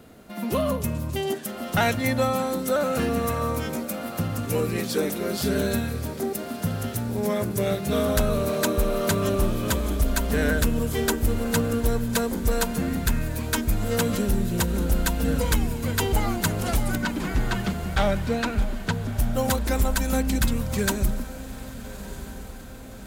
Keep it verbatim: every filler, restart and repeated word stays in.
Adidonzo, money chekoshe, wambano, yeah. Ada, no one can love me like you do, girl.